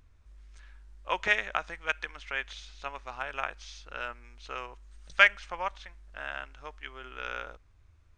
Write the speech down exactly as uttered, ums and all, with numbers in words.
Okay, I think that demonstrates some of the highlights. Um, so thanks for watching, and hope you will uh,